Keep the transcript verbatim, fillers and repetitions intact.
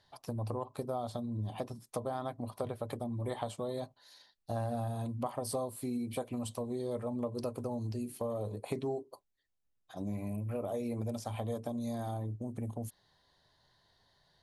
رحت مطروح كده عشان حتة الطبيعة هناك مختلفة كده، مريحة شوية. آه البحر صافي بشكل مش طبيعي، الرملة بيضة كده ونظيفة، هدوء يعني غير أي مدينة ساحلية تانية ممكن يكون